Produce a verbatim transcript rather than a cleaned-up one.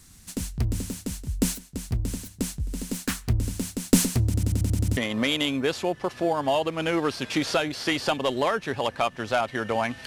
Meaning this will perform all the maneuvers that you see some of the larger helicopters out here doing.